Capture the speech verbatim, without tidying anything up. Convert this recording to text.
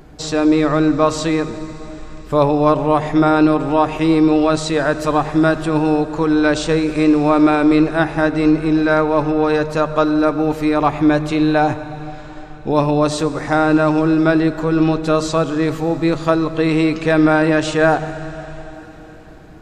السميع البصير، فهو الرحمن الرحيم، وسعت رحمته كل شيء، وما من أحد إلا وهو يتقلب في رحمة الله، وهو سبحانه الملك المتصرف بخلقه كما يشاء،